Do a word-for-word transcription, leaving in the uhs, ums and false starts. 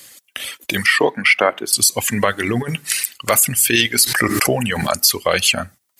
Dem Schurkenstaat ist es offenbar gelungen, waffenfähiges Plutonium anzureichern.